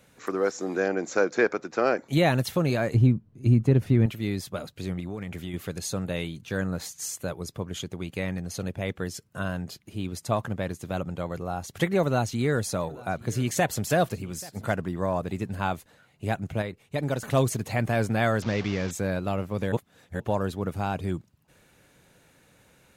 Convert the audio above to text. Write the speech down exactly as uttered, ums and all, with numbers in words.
for the rest of them down in South Tip at the time. Yeah, and it's funny, I, he he did a few interviews, well, presumably one interview for the Sunday Journalists that was published at the weekend in the Sunday papers, and he was talking about his development over the last, particularly over the last year or so, uh, because he accepts himself that he was incredibly raw, that he didn't have, he hadn't played, he hadn't got as close to the ten thousand hours maybe as a lot of other reporters would have had who